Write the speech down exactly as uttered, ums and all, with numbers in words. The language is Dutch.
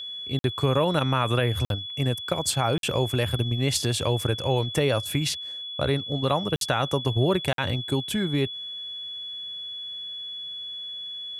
In de coronamaatregelen in het Katshuis overleggen de ministers over het O M T-advies, waarin onder andere staat dat de horeca en cultuur weer